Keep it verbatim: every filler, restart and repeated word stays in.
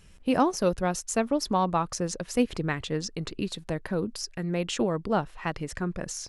He also thrust several small boxes of safety matches into each of their coats and made sure Bluff had his compass.